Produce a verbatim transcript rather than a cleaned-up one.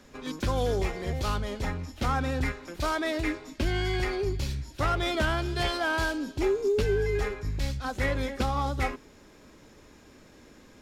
He told me famine, famine, famine, mm, famine on the land. Ooh, I said because of